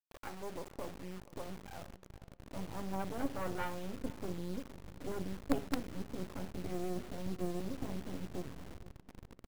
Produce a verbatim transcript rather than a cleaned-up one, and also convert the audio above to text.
a mobile code being sent out, and another for line to police will be taken into consideration during sentencing.